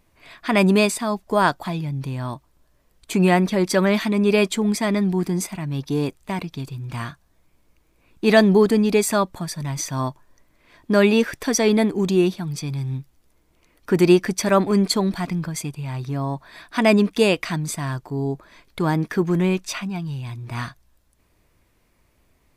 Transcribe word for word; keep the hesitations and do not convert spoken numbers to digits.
하나님의 사업과 관련되어 중요한 결정을 하는 일에 종사하는 모든 사람에게 따르게 된다. 이런 모든 일에서 벗어나서 널리 흩어져 있는 우리의 형제는 그들이 그처럼 은총 받은 것에 대하여 하나님께 감사하고 또한 그분을 찬양해야 한다.